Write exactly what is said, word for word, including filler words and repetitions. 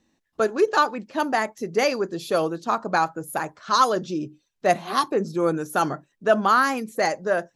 But we thought we'd come back today with the show to talk about the psychology that happens during the summer, the mindset, the,